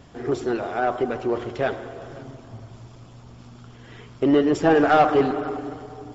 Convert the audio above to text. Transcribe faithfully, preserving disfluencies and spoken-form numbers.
حسن العاقبة والختام. إن الإنسان العاقل